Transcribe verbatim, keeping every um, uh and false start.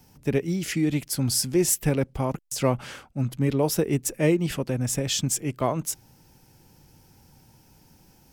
der Einführung zum Swiss Telepark Orchestra. Und wir hören jetzt eine von diesen Sessions in ganz